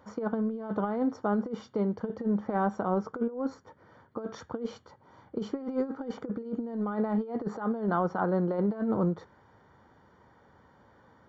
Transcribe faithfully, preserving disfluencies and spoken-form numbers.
Jeremia dreiundzwanzig, den dritten Vers ausgelost. Gott spricht: Ich will die übrig gebliebenen meiner Herde sammeln aus allen Ländern und